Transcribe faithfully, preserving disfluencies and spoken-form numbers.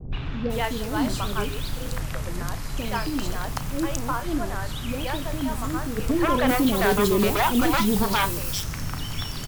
याशिवाय महावीर, जगन्नाथ, शांतीनाथ आणि पार्श्वनाथ यासारख्या महान तीर्थंकरांची नावे दिलेल्या अनेक गुहा आहेत.